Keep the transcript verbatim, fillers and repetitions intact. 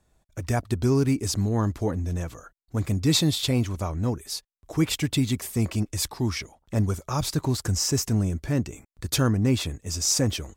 Adaptability is more important than ever. When conditions change without notice, quick strategic thinking is crucial. And with obstacles consistently impending, determination is essential